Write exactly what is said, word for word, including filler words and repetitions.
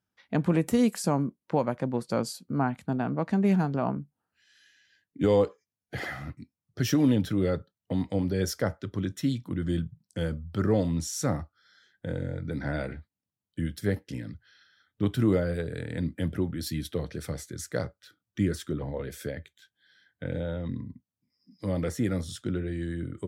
en politik som påverkar bostadsmarknaden. Vad kan det handla om? Ja, personligen tror jag att om, om det är skattepolitik och du vill eh, bromsa eh, den här utvecklingen, då tror jag en, en progressiv statlig fastighetsskatt, det skulle ha effekt. Eh, å andra sidan så skulle det ju